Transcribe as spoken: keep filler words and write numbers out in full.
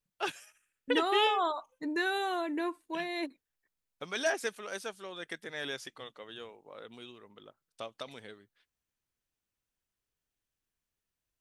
No, no, no fue. En verdad, ese flow, ese flow de que tiene él así con el cabello es muy duro, en verdad. Está, está muy heavy.